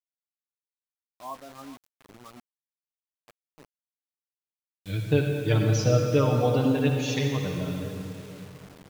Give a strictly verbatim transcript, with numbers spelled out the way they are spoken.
Evet, evet. Ya mesela bir de o modeller hep şey modeller.